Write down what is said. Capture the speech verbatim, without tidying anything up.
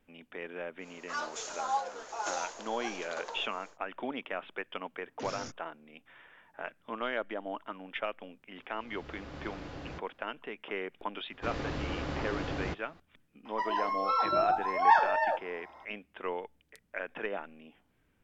per venire in Australia. Uh, noi uh, ci sono alcuni che aspettano per quaranta anni. Uh, noi abbiamo annunciato un, il cambio più, più importante, che quando si tratta di Parent Visa noi vogliamo evadere le pratiche entro uh, tre anni.